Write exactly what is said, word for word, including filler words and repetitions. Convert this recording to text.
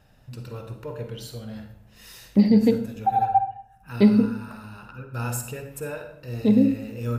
Ho trovato poche persone interessate a giocare a- al basket Mhm. e, e ho